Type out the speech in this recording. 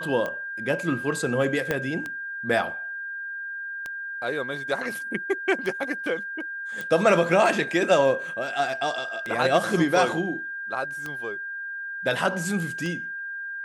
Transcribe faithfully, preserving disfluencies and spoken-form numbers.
خطوه جات له الفرصه ان هو يبيع فيها دين باعه. ايوه ماشي، دي حاجه دي حاجه تانية. طب ما انا بكرهه عشان كده هو- آه- آه- آه- يعني لحد اخ سيزون بيبيع خمسة اخوه. لحد سيزون خمسة ده لحد سيزون خمستاشر.